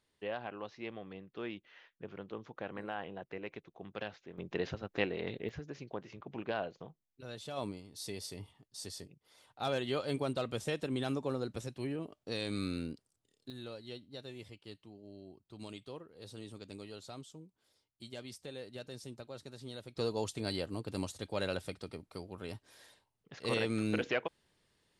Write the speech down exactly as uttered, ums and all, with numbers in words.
Voy a dejarlo así de momento y de pronto enfocarme en la, en la tele que tú compraste. Me interesa esa tele, ¿eh? Esa es de cincuenta y cinco pulgadas, ¿no? La de Xiaomi, sí, sí, sí, sí. A ver, yo en cuanto al P C, terminando con lo del P C tuyo, em, lo- ya, ya te dije que tu, tu monitor es el mismo que tengo yo, el Samsung, y ya viste, el- ya te enseñé, ¿te acuerdas que te enseñé el efecto de ghosting ayer, ¿no? Que te mostré cuál era el efecto que, que ocurría. Es correcto. Pero Em, estoy acostumbrado.